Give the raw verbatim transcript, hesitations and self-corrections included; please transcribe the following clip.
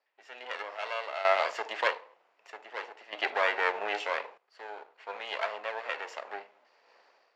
recently had a halal uh, certified certified certificate by the MUIS, right? So for me, I never had the Subway.